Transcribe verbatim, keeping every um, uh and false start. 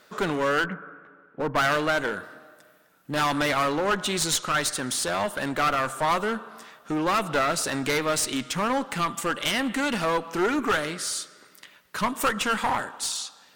spoken word or by our letter. Now may our Lord Jesus Christ himself and God our Father, who loved us and gave us eternal comfort and good hope through grace, comfort your hearts